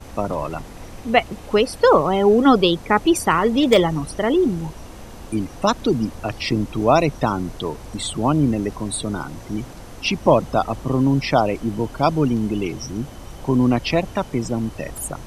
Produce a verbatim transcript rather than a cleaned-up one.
parola. Beh, questo è uno dei capisaldi della nostra lingua. Il fatto di accentuare tanto i suoni nelle consonanti ci porta a pronunciare i vocaboli inglesi con una certa pesantezza.